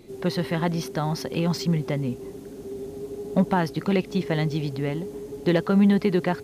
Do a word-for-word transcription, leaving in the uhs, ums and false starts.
peut se faire à distance et en simultané. On passe du collectif à l'individuel, de la communauté de quartier